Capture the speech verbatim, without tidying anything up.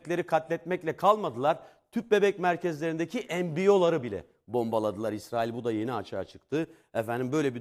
katletmekle kalmadılar. Tüp bebek merkezlerindeki embriyoları bile bombaladılar İsrail. Bu da yeni açığa çıktı. Efendim böyle bir